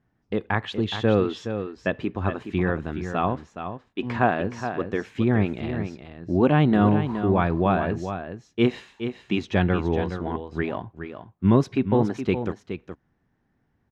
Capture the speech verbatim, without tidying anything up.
it actually, it actually shows, shows that people have that a people fear have of themselves themselves because, because what they're fearing, what they're fearing is, is, would I know, would I know who, I was, who I was if, if these gender, these rules, gender rules weren't real? real? Most people Most mistake people the... Mistake the